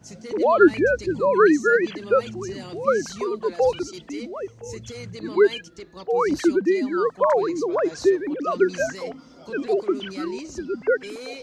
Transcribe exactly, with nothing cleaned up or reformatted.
C'était des moments qui étaient communistes, des moments qui étaient en vision de la société. C'était des moments qui étaient pris en position clairement contre l'exploitation, contre la misère, contre le colonialisme. Et